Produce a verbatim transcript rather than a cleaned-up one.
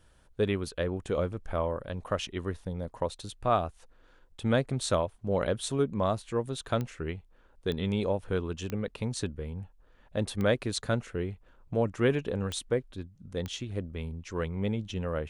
that he was able to overpower and crush everything that crossed his path, to make himself more absolute master of his country than any of her legitimate kings had been, and to make his country more dreaded and respected than she had been during many generations.